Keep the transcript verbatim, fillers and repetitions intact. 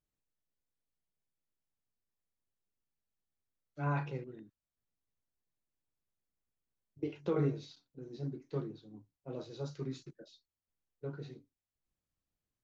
Ah, qué bueno. Victorias, les dicen victorias, ¿o no? A las esas turísticas. Creo que sí.